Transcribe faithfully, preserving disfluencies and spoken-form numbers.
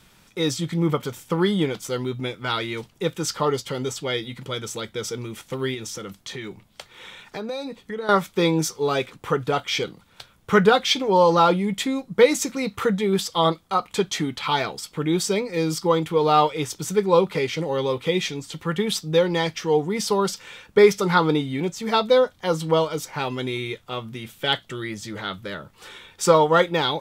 is you can move up to three units their movement value. If this card is turned this way, you can play this like this and move three instead of two. And then you're going to have things like production. Production will allow you to basically produce on up to two tiles. Producing is going to allow a specific location or locations to produce their natural resource based on how many units you have there, as well as how many of the factories you have there. So right now,